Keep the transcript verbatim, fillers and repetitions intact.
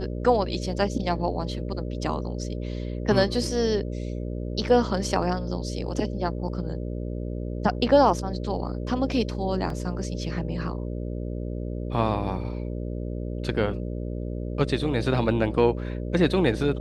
跟我以前在新加坡完全不能比较的东西，可能就是一个很小样的东西，我在新加坡可能到一个早上就做完，他们可以拖两三个星期还没好啊。这个，而且重点是他们能够，而且重点是